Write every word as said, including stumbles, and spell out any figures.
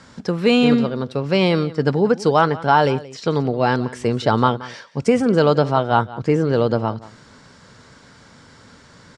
טובים. הדברים הטובים, תדברו בצורה ניטרלית. יש לנו מרואיין מקסים שאמר, אוטיזם זה לא דבר רע, אוטיזם זה לא דבר